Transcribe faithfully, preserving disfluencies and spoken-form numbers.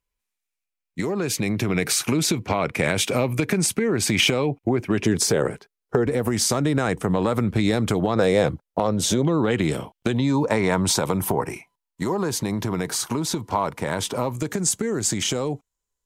You're listening to an exclusive podcast of The Conspiracy Show with Richard Syrett. Heard every Sunday night from eleven p.m. to one a.m. on Zoomer Radio, the new A M seven forty. You're listening to an exclusive podcast of The Conspiracy Show